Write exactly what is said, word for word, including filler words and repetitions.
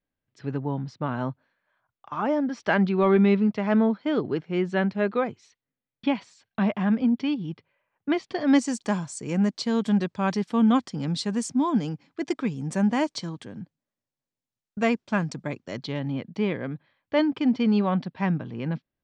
with a warm smile. "I understand you are removing to Hemel Hill with his and her Grace." "Yes, I am indeed. Mister and Missus Darcy and the children departed for Nottinghamshire this morning with the Greens and their children. They plan to break their journey at Dereham, then continue on to Pemberley in a